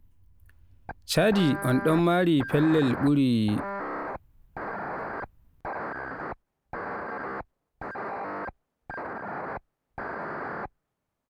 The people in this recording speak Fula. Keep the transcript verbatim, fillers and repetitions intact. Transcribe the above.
Chadi on ɗon mari pellel ɓuri